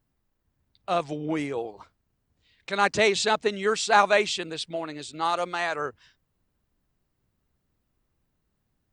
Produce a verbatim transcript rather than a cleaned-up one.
of will. Can I tell you something? Your salvation this morning is not a matter